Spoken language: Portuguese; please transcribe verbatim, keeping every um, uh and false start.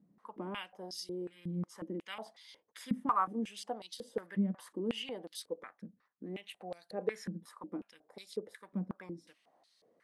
psicopatas e etc e tal, que falavam justamente sobre a psicologia do psicopata, né? Tipo, a cabeça do psicopata, o que, que o psicopata pensa.